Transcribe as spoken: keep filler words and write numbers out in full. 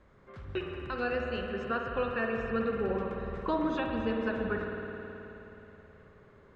Agora é simples, basta colocar em cima do bolo, como já fizemos a cobertura.